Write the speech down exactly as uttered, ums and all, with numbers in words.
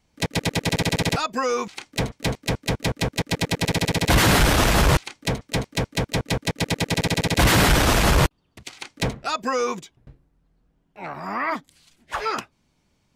Approved. Approved. Uh-huh. Uh.